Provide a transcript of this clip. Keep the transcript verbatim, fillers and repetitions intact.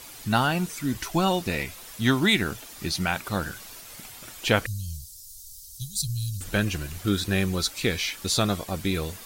nine through twelve day. Your reader is Matt Carter. Chapter nine. There was a man of Benjamin, whose name was Kish, the son of Abiel,